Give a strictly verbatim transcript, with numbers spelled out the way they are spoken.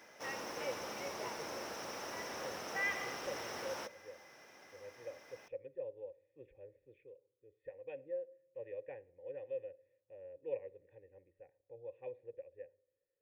我才知道这什么叫做四传四射，就想了半天到底要干什么。我想问问呃骆老师怎么看这场比赛，包括哈弗茨的表现。